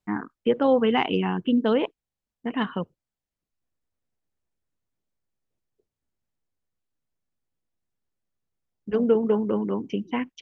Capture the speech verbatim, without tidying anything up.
À, tía tô với lại à, kinh tế ấy, rất là hợp. Đúng đúng đúng đúng đúng, chính xác.